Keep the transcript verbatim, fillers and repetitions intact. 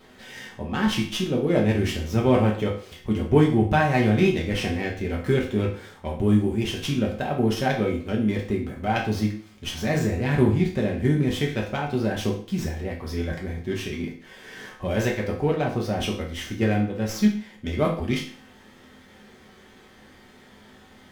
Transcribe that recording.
A másik csillag olyan erősen zavarhatja, hogy a bolygó pályája lényegesen eltér a körtől, a bolygó és a csillag távolsága így nagy mértékben változik, és az ezzel járó hirtelen hőmérsékletváltozások kizárják az élet lehetőségét. Ha ezeket a korlátozásokat is figyelembe vesszük, még akkor is,